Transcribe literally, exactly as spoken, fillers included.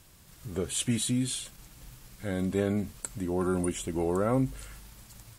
the species and then the order in which they go around.